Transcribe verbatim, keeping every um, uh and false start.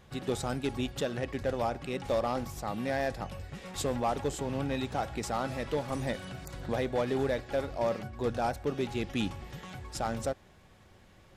अजीत दोसांझ के बीच चल रहे ट्विटर वार के दौरान सामने आया था। सोमवार को सोनू ने लिखा, किसान है तो हम हैं। वही बॉलीवुड एक्टर और गुरदासपुर बीजेपी सांसद